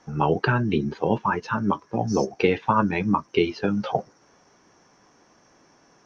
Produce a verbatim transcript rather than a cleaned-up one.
同某間連鎖快餐麥當勞嘅花名麥記相同